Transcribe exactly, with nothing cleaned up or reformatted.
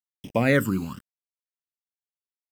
by everyone.